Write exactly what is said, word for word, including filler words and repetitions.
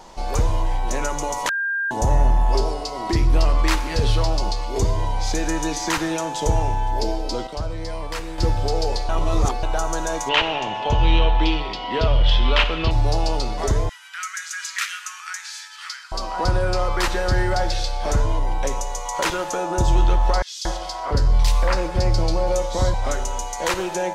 And I'm off wrong. Big gun, big, yeah, show 'em. City to city, I'm torn. Look, Cardi, I'm ready to pour. I'm a lot of diamond that gone. Poking your beat, yeah, she left in the morning. Run it up, bitch, every rice. Hey, hurt your feelings with the price. Everything come with a price. Everything.